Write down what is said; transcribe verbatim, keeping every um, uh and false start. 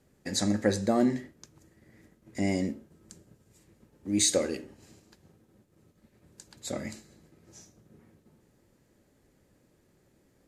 And so I'm going to press done and restart it. Sorry.